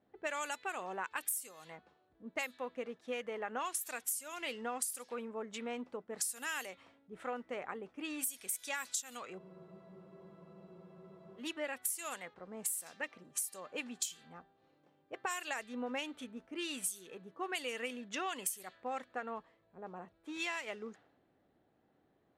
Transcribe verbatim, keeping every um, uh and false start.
però la parola azione. Un tempo che richiede la nostra azione, il nostro coinvolgimento personale di fronte alle crisi che schiacciano e liberazione promessa da Cristo è vicina. E parla di momenti di crisi e di come le religioni si rapportano alla malattia e